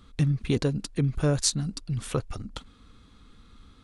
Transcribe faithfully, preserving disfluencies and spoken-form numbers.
impudent, impertinent and flippant.